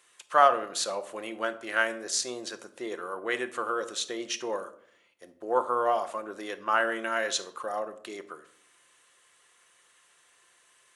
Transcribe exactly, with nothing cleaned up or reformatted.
proud of himself when he went behind the scenes at the theater or waited for her at the stage door and bore her off under the admiring eyes of a crowd of gapers.